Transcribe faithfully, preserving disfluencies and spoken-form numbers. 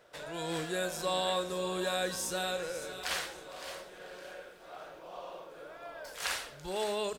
روی زانویش سر برد